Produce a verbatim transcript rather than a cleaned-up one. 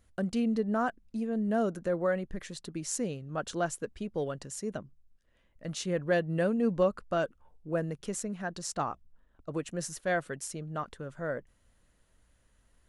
Undine did not even know that there were any pictures to be seen, much less that people went to see them. And she had read no new book but When the Kissing Had to Stop, of which Missus Fairford seemed not to have heard.